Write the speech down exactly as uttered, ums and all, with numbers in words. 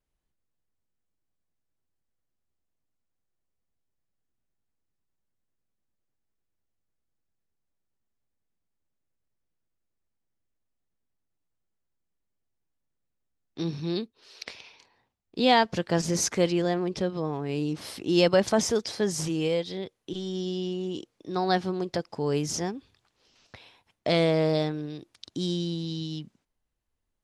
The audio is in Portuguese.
Uhum. Yeah, por acaso esse caril é muito bom e, f- e é bem fácil de fazer e não leva muita coisa. Ahm, e